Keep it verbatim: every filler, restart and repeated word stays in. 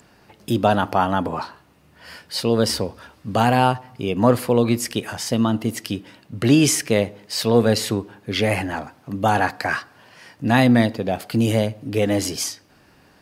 iba na Pána Boha. Sloveso bara je morfologicky a semanticky blízke slovesu žehnal, baraka. Najmä teda v knihe Genesis.